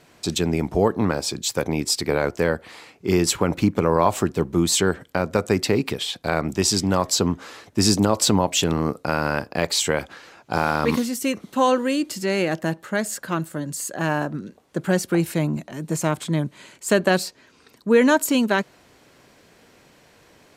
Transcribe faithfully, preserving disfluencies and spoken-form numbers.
And the important message that needs to get out there is when people are offered their booster, uh, that they take it. Um, this is not some. This is not some optional uh, extra. Um, because you see, Paul Reid today at that press conference, um, the press briefing uh, this afternoon, said that we're not seeing vaccines.